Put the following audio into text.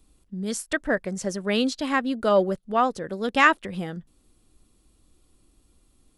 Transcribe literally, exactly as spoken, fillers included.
Mister Perkins has arranged to have you go with Walter to look after him."